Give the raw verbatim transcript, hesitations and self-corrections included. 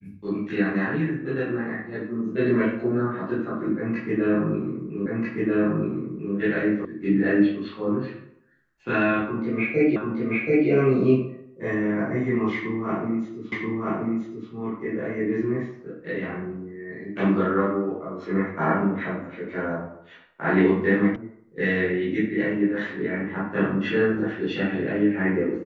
كنت يعني عايز بدل ما هي بالنسبة لي مركونة حاططها في البنك كده من كده من غير أي ما بتجيبلهاش فلوس خالص. فكنت محتاج كنت محتاج يعني إيه، آه، أي مشروع أي استثمار أي استثمار كده أي بيزنس يعني. آه، أنت مجربه أو سمعت عنه حد حكى عليه قدامك، آه، يجيب لي أي دخل يعني، حتى مش لازم دخل شهري، أي حاجة بس